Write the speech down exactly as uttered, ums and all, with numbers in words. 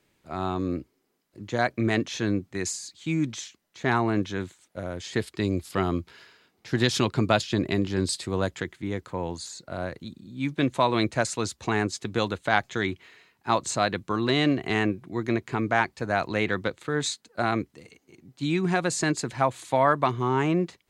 um, Jack mentioned this huge challenge of uh, shifting from traditional combustion engines to electric vehicles. Uh, you've been following Tesla's plans to build a factory outside of Berlin, and we're going to come back to that later. But first, um, do you have a sense of how far behind